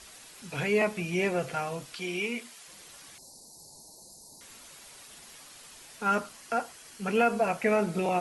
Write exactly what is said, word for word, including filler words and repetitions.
भाई आप ये बताओ कि आप अ, मतलब आपके पास दो